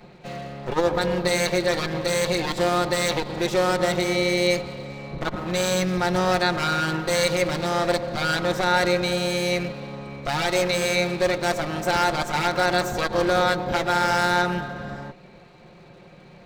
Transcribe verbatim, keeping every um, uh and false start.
रूपं देहि जगं देहि यशो देहि द्विषो देहि पत्नीं मनोरमां देहि मनोवृत्तानुसारिणीं तारिणीं दुर्गसंसारसागरस्य कुलोद्भवाम्